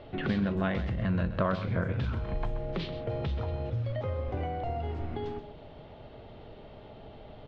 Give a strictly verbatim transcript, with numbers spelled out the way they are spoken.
between the light and the dark area.